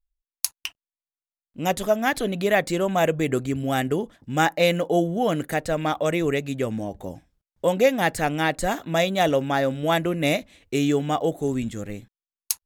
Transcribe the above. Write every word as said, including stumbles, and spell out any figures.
Ng'ato ka ng'ato nigi ratiro mar bedo gi mwandu ma en owuon kata ma oriwre gi jomoko. Onge ng'ato ang'ata ma inyalo mayo mwandune e yo ma ok owinjore.